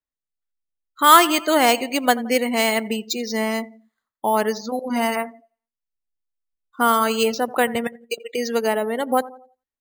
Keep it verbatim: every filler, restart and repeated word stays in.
हाँ ये तो है क्योंकि मंदिर है, बीचेस हैं और जू है। हाँ ये सब करने में एक्टिविटीज वगैरह में ना बहुत